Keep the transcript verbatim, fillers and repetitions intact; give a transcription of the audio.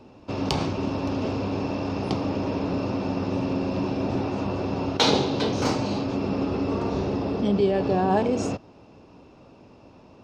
Ini dia guys.